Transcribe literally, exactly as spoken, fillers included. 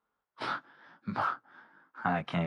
I can't